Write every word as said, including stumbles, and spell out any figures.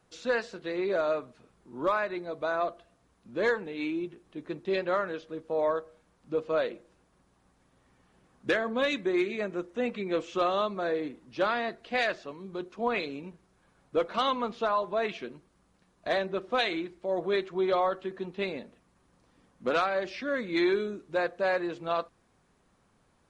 necessity of writing about their need to contend earnestly for the faith. There may be, in the thinking of some, a giant chasm between the common salvation and the faith for which we are to contend. But I assure you that that is not